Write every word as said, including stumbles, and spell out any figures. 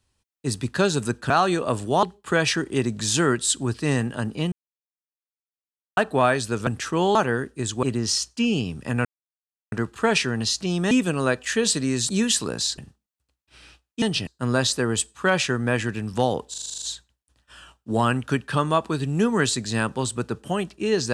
is because of the value of wall pressure it exerts within an engine. Likewise, the controlled water is what it is steam, and under pressure in a steam engine, even electricity is useless engine unless there is pressure measured in volts. One could come up with numerous examples, but the point is that